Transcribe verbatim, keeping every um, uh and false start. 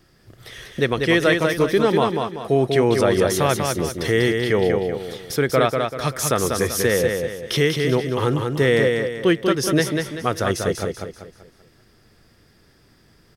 でまあ、経済活動というのは、まあ、公共財やサービスの提供、それから格差の是正、景気の安定といったですね、まあ、財政改革。